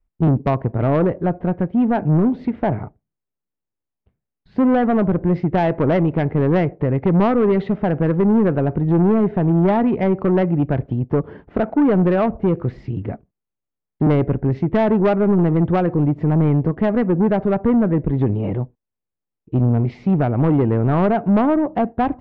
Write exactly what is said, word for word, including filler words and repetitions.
In poche parole, la trattativa non si farà. Sollevano perplessità e polemica anche le lettere che Moro riesce a fare pervenire dalla prigionia ai familiari e ai colleghi di partito, fra cui Andreotti e Cossiga. Le perplessità riguardano un eventuale condizionamento che avrebbe guidato la penna del prigioniero. In una missiva alla moglie Leonora, Moro è particolarmente